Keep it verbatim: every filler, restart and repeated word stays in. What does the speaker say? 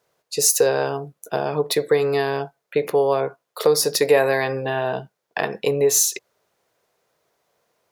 just uh, uh, hope to bring uh, people uh, closer together and uh, and in this